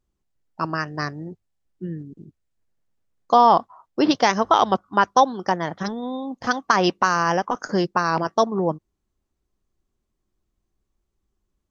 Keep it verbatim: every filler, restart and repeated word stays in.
ประมาณนั้นอืมก็วิธีการเขาก็เอามามาต้มกันอ่ะทั้งทั้งไตปลาแล้วก็เคยปลามาต้มรวม